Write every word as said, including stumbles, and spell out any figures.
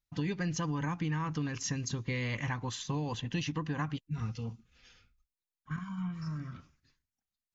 Io pensavo rapinato nel senso che era costoso, e tu dici proprio rapinato. Ah,